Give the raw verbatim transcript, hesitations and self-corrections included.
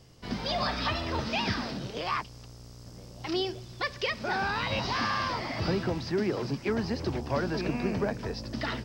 You want honeycomb now? Yes. I mean, let's get some. Honeycomb! Honeycomb cereal is an irresistible part of this complete breakfast. Got it.